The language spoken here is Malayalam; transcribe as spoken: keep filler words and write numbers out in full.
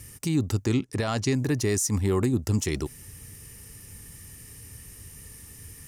ഈ യുദ്ധത്തിൽ രാജേന്ദ്ര ജയസിംഹയോട് യുദ്ധം ചെയ്തു.